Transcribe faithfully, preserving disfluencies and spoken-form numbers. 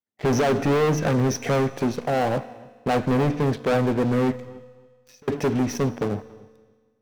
His ideas and his characters are, like many things Bryan did make, deceptively simple.